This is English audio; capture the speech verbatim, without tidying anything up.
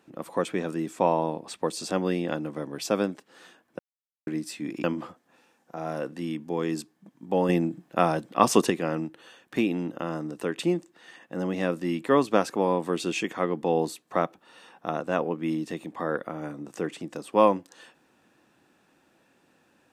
Of course, we have the Fall Sports Assembly on November seventh, thirty to eight p.m. Uh, the boys bowling uh, also take on Peyton on the thirteenth. And then we have the girls basketball versus Chicago Bulls prep. Uh, that will be taking part on the thirteenth as well.